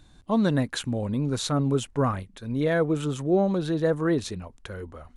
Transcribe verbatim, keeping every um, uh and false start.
On the next morning the sun was bright, and the air was as warm as it ever is in October.